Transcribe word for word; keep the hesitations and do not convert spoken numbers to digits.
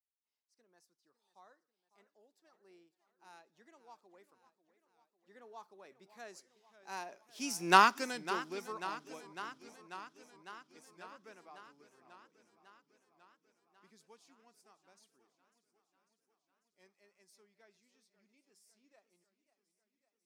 It's going to mess with your heart, and ultimately, uh, you're going to walk away from it. You're going to walk away because uh, he's not going to deliver on what not not not. It's never been about delivering. Because what you want's not best for you. And and and so you guys, you just you need to see that in your